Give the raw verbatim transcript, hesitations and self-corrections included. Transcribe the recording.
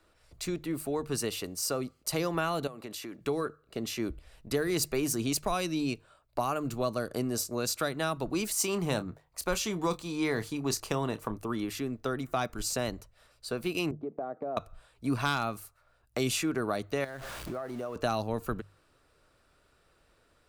two through four positions. So Theo Maledon can shoot. Dort can shoot. Darius Bazley, he's probably the bottom dweller in this list right now, but we've seen him, especially rookie year, he was killing it from three. He was shooting thirty-five percent. So if he can get back up, you have a shooter right there. You already know with Al Horford.